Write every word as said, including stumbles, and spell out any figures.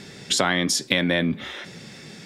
science, and then